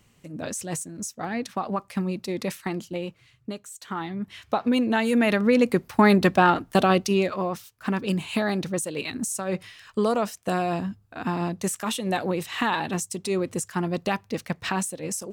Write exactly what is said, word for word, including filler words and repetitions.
those lessons, right? What what can we do differently next time? But I mean, now you made a really good point about that idea of kind of inherent resilience. So a lot of the uh, discussion that we've had has to do with this kind of adaptive capacity. So